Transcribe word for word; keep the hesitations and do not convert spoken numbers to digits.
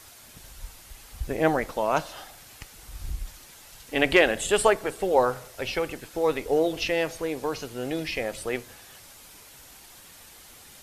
the emery cloth. And again, it's just like before. I showed you before the old shaft sleeve versus the new shaft sleeve.